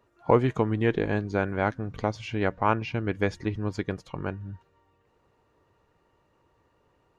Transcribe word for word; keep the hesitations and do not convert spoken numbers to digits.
Häufig kombiniert er in seinen Werken klassische japanische mit westlichen Musikinstrumenten.